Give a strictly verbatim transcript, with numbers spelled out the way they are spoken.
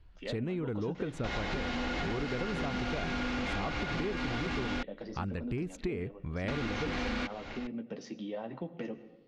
சென்னையோட லோக்கல் சாப்பாடு ஒரு தடவை சாப்பிட்டா சாப்பிட்டுட்டே இருக்கணும்னு தோணும். அந்த டேஸ்டே வேற லெவல்.